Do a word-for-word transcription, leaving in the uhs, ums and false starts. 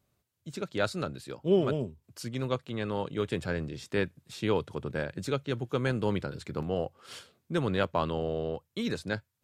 いち学期休んだんですよ。おうおう、まあ、次の学期にあの幼稚園チャレンジしてしようってことでいち学期は僕が面倒を見たんですけども、でもねやっぱあのー、いいですね。